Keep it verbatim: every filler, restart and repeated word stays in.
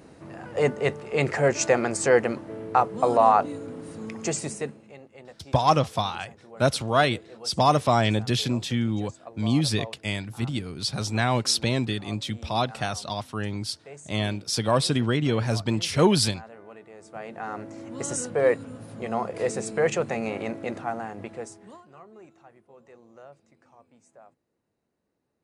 It, it encouraged them and stirred them up a lot. Just to sit in, in a Spotify. That's right. Spotify, in addition to music and videos, has now expanded into podcast offerings, and Cigar City Radio has been chosen. What it is, right? Um, it's a spirit, you know, it's a spiritual thing in, in Thailand, because normally Thai people, they love to copy stuff.